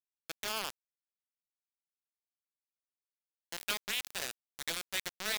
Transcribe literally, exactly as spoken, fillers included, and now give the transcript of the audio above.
to God. There's no reason to go take a break.